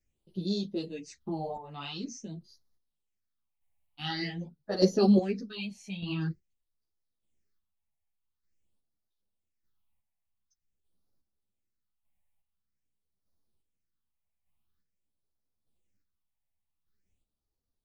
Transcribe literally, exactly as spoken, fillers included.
Bípedo, tipo, não é isso? É, pareceu muito bonitinho.